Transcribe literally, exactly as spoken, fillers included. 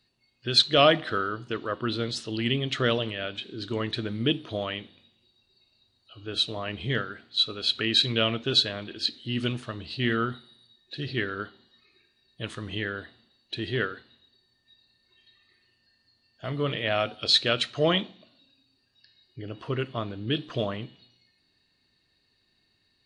This guide curve that represents the leading and trailing edge is going to the midpoint of this line here. So the spacing down at this end is even from here to here and from here to here. I'm going to add a sketch point. I'm going to put it on the midpoint